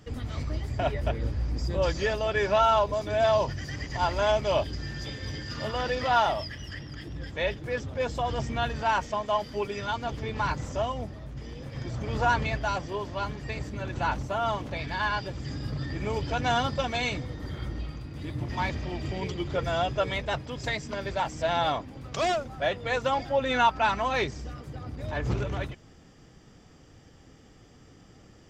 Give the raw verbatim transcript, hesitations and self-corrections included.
Bom dia, Lorival, Manuel, falando. Ô, Lorival, pede pra esse pessoal da sinalização dar um pulinho lá na aclimação. Os cruzamentos das ruas lá não tem sinalização, não tem nada. E no Canaã também. E mais pro fundo do Canaã também tá tudo sem sinalização. Pede pra eles dar um pulinho lá pra nós. Ajuda nós.